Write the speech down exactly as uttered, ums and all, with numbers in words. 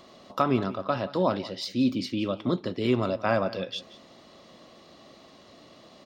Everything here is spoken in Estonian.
Kaminaga kahetoalises sviidis viivad mõtted eemale päevatööst.